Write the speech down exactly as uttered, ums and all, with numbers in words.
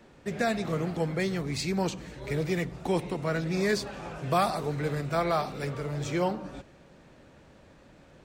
Británico, en un convenio que hicimos que no tiene costo para el M I E S, va a complementar la, la intervención